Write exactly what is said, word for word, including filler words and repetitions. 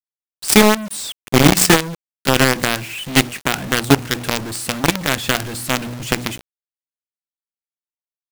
سیمونز پلیس داره در یک بعد از ظهر تابستانی در شهرستان کوچکش